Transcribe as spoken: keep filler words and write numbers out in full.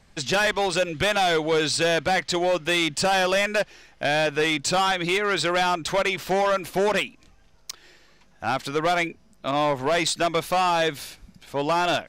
Jables and Benno was uh, back toward the tail end. Uh, the time here is around twenty-four and forty. After the running of race number five for Lano.